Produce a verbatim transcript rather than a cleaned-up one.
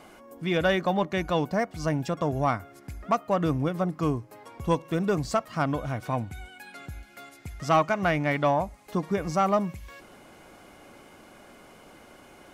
Vì ở đây có một cây cầu thép dành cho tàu hỏa bắc qua đường Nguyễn Văn Cừ thuộc tuyến đường sắt Hà Nội - Hải Phòng. Rào cắt này ngày đó thuộc huyện Gia Lâm.